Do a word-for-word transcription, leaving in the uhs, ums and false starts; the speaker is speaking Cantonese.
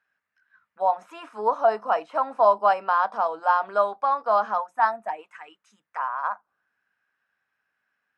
黃師傅去葵涌貨櫃碼頭南路幫個後生仔睇鐵打。